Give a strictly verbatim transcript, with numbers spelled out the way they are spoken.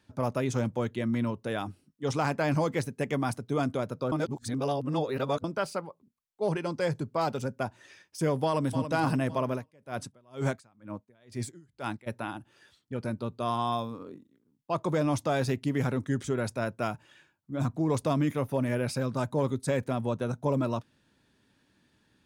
pelata isojen poikien minuutteja. Jos lähdetään oikeasti tekemään sitä työntöä, että toi on tässä kohdin on tehty päätös, että se on valmis, mutta tämähän ei palvele ketään, että se pelaa yhdeksän minuuttia, ei siis yhtään ketään. Joten tota, pakko vielä nostaa esiin Kiviharjun kypsyydestä, että hän kuulostaa mikrofoni edessä joltain kolmekymmentäseitsemänvuotiaita kolmella